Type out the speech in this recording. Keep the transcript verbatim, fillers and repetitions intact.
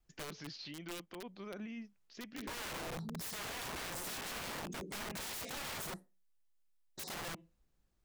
estão assistindo, eu tô ali sempre jogando.